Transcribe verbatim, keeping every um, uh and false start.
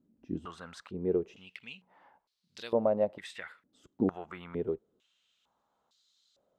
či so zemskými ročníkmi. Drevo má nejaký vzťah s kovovými ročníkmi.